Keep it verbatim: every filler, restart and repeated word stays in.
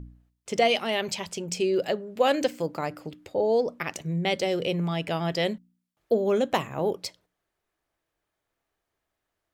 Today I am chatting to a wonderful guy called Paul at Meadow in My Garden, all about